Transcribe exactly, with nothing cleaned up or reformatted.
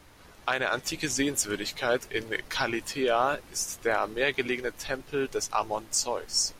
Eine antike Sehenswürdigkeit in Kallithea ist der am Meer gelegene Tempel des Ammon Zeus.